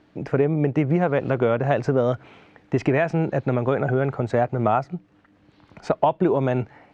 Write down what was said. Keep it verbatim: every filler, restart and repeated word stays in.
for dem, men det vi har valgt at gøre, det har altid været, det skal være sådan, at når man går ind og hører en koncert med Marcel, så oplever man